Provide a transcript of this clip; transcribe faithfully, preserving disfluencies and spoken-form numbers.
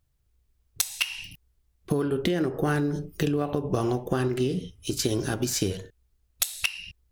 Pol lutino kwan gilwoko bongo kwangi i ceng abicel.